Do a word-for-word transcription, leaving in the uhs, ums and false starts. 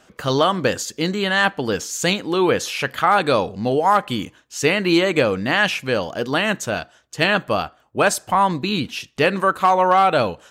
Columbus, Indianapolis, Saint Louis, Chicago, Milwaukee, San Diego, Nashville, Atlanta, Tampa, West Palm Beach, Denver, Colorado,